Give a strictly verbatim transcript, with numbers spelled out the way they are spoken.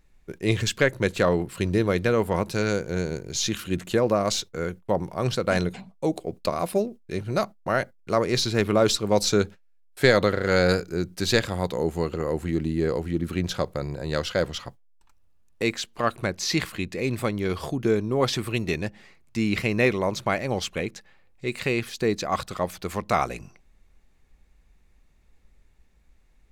In gesprek met jouw vriendin waar je het net over had, uh, Sigfried Kjeldaas, uh, kwam angst uiteindelijk ook op tafel. Ik denk, nou, maar laten we eerst eens even luisteren wat ze verder uh, te zeggen had over, uh, over, jullie, uh, over jullie vriendschap en, en jouw schrijverschap. Ik sprak met Sigfried, een van je goede Noorse vriendinnen, die geen Nederlands, maar Engels spreekt. Ik geef steeds achteraf de vertaling.